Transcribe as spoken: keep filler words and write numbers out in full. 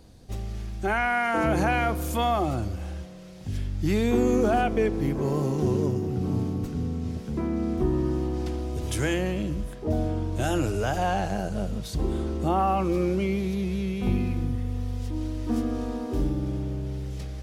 I'll have fun, you happy people. The drink and the laughs on me.